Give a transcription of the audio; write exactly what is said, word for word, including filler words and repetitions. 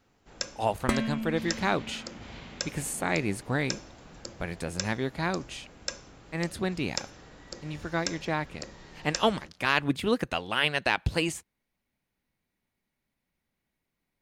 All from the comfort of your couch. Because society is great, but it doesn't have your couch. And it's windy out. And you forgot your jacket. And oh my God, would you look at the line at that place?